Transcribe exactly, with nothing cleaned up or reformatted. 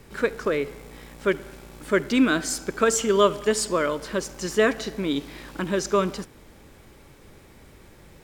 quickly, for, for Demas, because he loved this world, has deserted me and has gone to